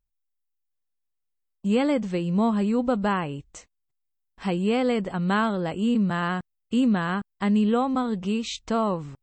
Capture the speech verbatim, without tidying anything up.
ילד ואמו היו בבית. הילד אמר לאמא, אמא, אני לא מרגיש טוב.